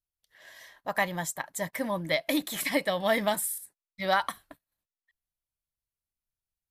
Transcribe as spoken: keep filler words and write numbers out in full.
わかりました。じゃあ、クモンで行きたいと思います。では。